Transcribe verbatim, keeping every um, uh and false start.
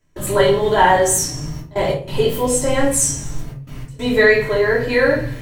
It's labeled as a hateful stance. To be very clear here,